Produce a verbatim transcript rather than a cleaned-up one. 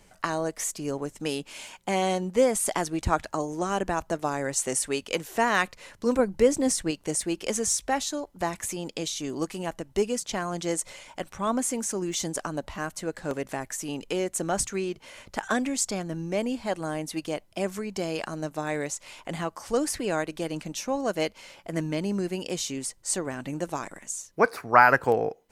Alex Steele with me. And this, as we talked a lot about the virus this week. In fact, Bloomberg Business Week this week is a special vaccine issue looking at the biggest challenges and promising solutions on the path to a COVID vaccine. It's a must-read to understand the many headlines we get every day on the virus and how close we are to getting control of it and the many moving issues surrounding the virus. What's radical